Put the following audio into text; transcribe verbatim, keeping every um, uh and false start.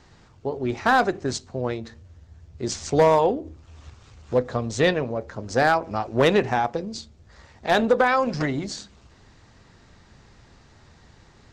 What we have at this point is flow, what comes in and what comes out, not when it happens, and the boundaries